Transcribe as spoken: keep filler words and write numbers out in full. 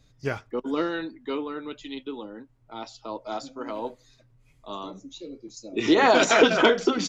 Yeah. Go learn. Go learn what you need to learn. Ask help. Ask for help. Um, Talk some shit with yourself. Yeah. Start some